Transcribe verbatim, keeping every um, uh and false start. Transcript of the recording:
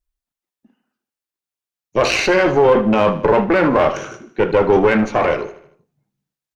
Falle fod 'na broblem fach gydag Owen Farrell.